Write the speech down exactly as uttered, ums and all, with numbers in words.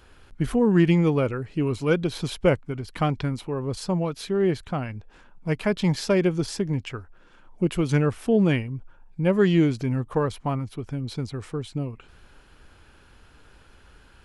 Before reading the letter, he was led to suspect that its contents were of a somewhat serious kind by catching sight of the signature, which was in her full name, never used in her correspondence with him since her first note.